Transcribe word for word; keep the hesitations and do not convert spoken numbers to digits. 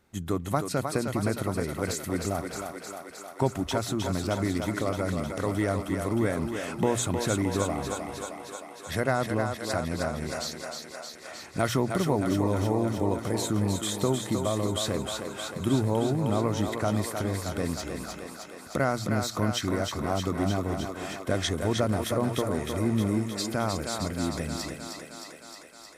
do dvadsať centimetrovej vrstvy blata. Kopu času sme zabili vykladaním proviantu v Rouen. Bol som celý dolázaný. Žrádlo sa nedá jesť. Našou prvou úlohou bolo presunúť stovky balov sem. Druhou naložiť kanistre s benzínom. Prázdne skončili ako nádoby na vodu, takže voda na frontovej línii stále smrdí benzín.